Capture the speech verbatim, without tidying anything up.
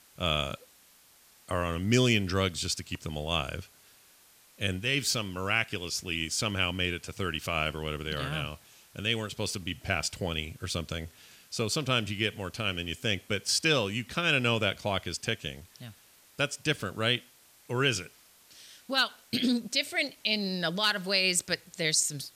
uh, are on a million drugs just to keep them alive. And they've some miraculously somehow made it to thirty-five or whatever they are yeah. now. And they weren't supposed to be past twenty or something. So sometimes you get more time than you think. But still, you kind of know that clock is ticking. Yeah. That's different, right? Or is it? Well, different in a lot of ways, but there's some